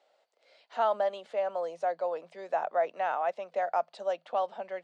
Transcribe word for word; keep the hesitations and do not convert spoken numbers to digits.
how many families are going through that right now. I think they're up to like twelve hundred